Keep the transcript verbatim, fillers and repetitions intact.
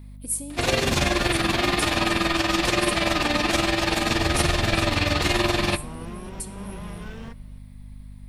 It seems